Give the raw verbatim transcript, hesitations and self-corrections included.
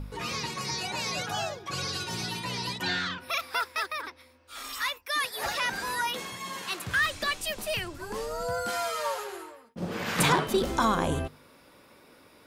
I've got you, Catboy! And I've got you too! Ooh. Tap the eye.